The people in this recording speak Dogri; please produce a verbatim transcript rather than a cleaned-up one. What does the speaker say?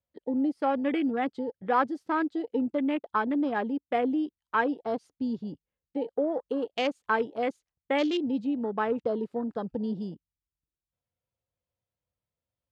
उन्नी सौ नड़िनुए च राजस्थान च इंटरनेट आह्‌नने आह्‌ली पैह्‌ली आई.ऐस्स.पी. ही ते ओ.ए.ऐस्स.आई.ऐस्स. पैह्‌ली निजी मोबाइल टेलीफोन कंपनी ही।